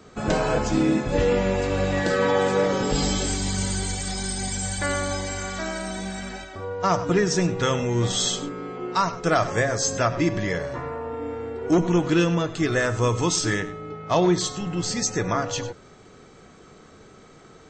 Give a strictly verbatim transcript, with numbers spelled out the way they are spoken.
Apresentamos Através da Bíblia, o programa que leva você ao estudo sistemático